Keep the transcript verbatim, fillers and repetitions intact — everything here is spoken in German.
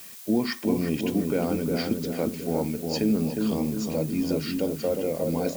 Ursprünglich trug er eine Geschützplattform mit Zinnenkranz, da diese Stadtseite am meisten